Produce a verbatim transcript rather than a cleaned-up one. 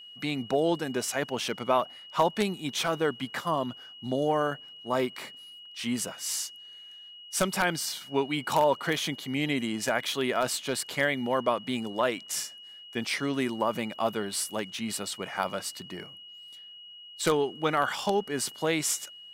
being bold in discipleship, about helping each other become more like Jesus. Sometimes what we call Christian community is actually us just caring more about being liked than truly loving others like Jesus would have us to do. So when our hope is placed